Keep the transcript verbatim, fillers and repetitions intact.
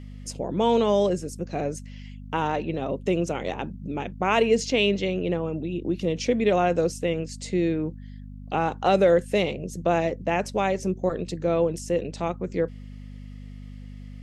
it's hormonal? Is this because, uh, you know, things aren't, uh, my body is changing, you know, and we, we can attribute a lot of those things to uh, other things. But that's why it's important to go and sit and talk with your